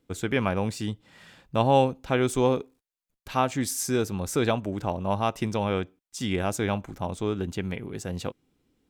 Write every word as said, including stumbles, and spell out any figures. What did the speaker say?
随便买东西，然后他就说他去吃了什么麝香葡萄，然后他听众还有寄给他麝香葡萄，说人间美味三小。